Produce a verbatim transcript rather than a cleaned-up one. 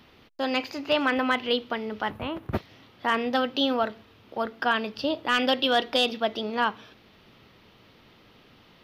So next time அந்த மாதிரி try பண்ணி பார்த்தேன். ஸோ அந்த வட்டியும் ஒர்க் ஒர்க் ஆணுச்சு. அந்த வட்டி ஒர்க் ஆயிடுச்சு பார்த்தீங்களா.